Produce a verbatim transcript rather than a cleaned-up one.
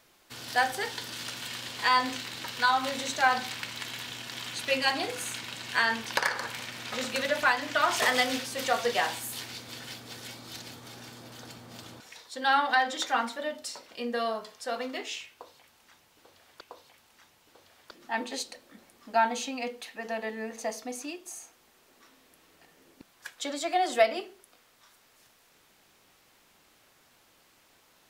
That's it. And now we'll just add spring onions and just give it a final toss and then switch off the gas. So now I'll just transfer it in the serving dish. I'm just garnishing it with a little sesame seeds. Chili chicken is ready.